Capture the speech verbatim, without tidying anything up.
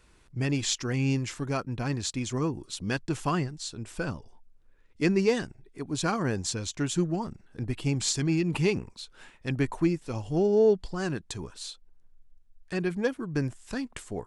Many strange, forgotten dynasties rose, met defiance, and fell. In the end, it was our ancestors who won and became simian kings and bequeathed a whole planet to us, and have never been thanked for